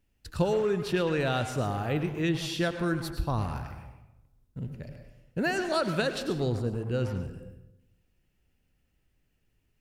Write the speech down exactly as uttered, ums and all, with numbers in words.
It's cold and chilly outside is shepherd's pie. Okay. And that has a lot of vegetables in it, doesn't it?